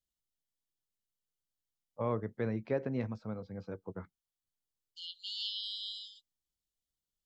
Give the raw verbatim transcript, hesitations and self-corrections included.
Oh, qué pena. ¿Y qué edad tenías más o menos en esa época?